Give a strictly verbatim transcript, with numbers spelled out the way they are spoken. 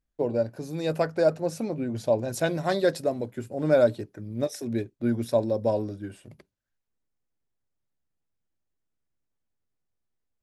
Orada yani kızının yatakta yatması mı duygusal? Yani sen hangi açıdan bakıyorsun? Onu merak ettim. Nasıl bir duygusallığa bağlı diyorsun?